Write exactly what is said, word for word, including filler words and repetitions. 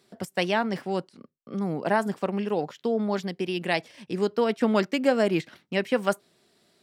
постоянных вот, ну, разных формулировок, что можно переиграть. И вот то, о чем, Оль, ты говоришь, я вообще в восторге